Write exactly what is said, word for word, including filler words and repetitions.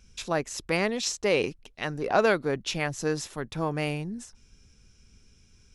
like Spanish steak and the other good chances for ptomaines.